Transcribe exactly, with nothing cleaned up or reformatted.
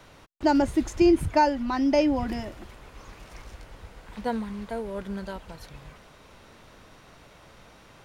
நம்ம sixteen skull மண்டை ஓடு. அதான் மண்டை ஓடுனதா அப்பா சொல்லுங்க.